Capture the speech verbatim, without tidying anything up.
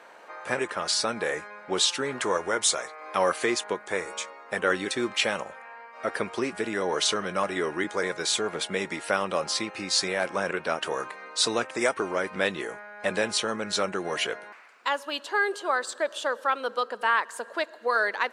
Pentecost Sunday was streamed to our website, our Facebook page, and our YouTube channel. A complete video or sermon audio replay of this service may be found on c p c atlanta dot org. Select the upper right menu, and then Sermons under Worship. As we turn to our scripture from the book of Acts, a quick word. I've